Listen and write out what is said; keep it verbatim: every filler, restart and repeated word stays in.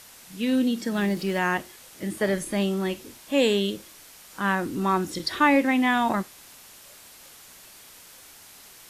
You need to learn to do that instead of saying like, hey, uh, mom's too tired right now, or